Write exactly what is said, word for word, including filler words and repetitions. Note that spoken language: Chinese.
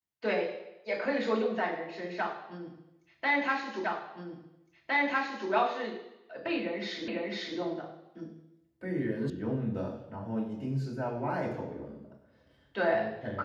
对，也可以说用在人身上，嗯，但是它是主要，嗯，但是它是主要是呃被人使被人使用的，嗯，被人使用的，然后一定是在外头用的。对，OK，